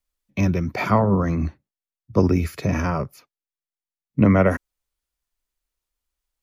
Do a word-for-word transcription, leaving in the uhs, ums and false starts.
and empowering belief to have, no matter